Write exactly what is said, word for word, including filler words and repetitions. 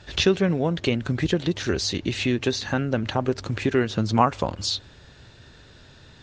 Children won't gain computer literacy if you just hand them tablets, computers, and smartphones.